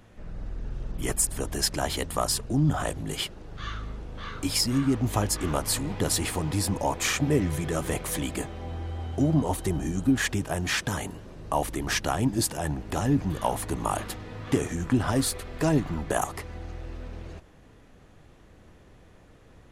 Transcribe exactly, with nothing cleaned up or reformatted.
Jetzt wird es gleich etwas unheimlich. Ich sehe jedenfalls immer zu, dass ich von diesem Ort schnell wieder wegfliege. Oben auf dem Hügel steht ein Stein. Auf dem Stein ist ein Galgen aufgemalt. Der Hügel heißt Galgenberg.